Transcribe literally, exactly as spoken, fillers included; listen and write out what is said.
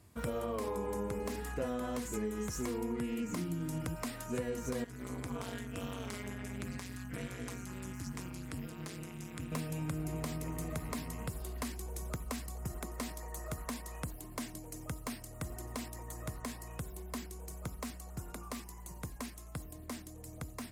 Oh, das ist so easy. Sehr, sehr